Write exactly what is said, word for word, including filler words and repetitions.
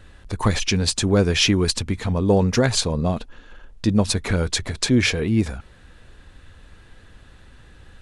The question as to whether she was to become a laundress or not did not occur to Katusha either.